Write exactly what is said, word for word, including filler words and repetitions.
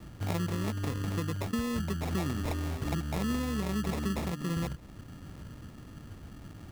and directed to the Tour de France, an annual long-distance cycling